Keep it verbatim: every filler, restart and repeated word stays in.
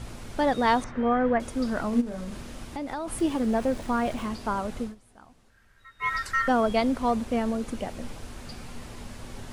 But at last Laura went to her own room, and Elsie had another quiet half hour to herself. Belle again called the family together.